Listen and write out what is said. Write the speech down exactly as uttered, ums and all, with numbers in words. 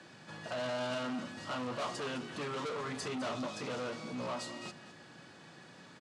Um, and we're about to do a little routine that I've knocked together in the last